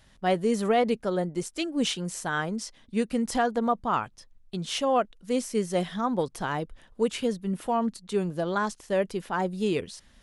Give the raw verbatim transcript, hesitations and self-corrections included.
By these radical and distinguishing signs, you can tell them apart. In short, this is a humble type which has been formed during the last thirty-five years.